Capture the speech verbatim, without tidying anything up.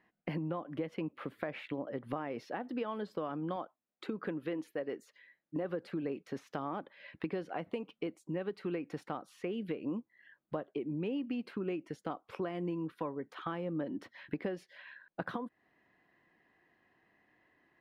and not getting professional advice. I have to be honest, though, I'm not too convinced that it's never too late to start, because I think it's never too late to start saving, but it may be too late to start planning for retirement, because a comfortable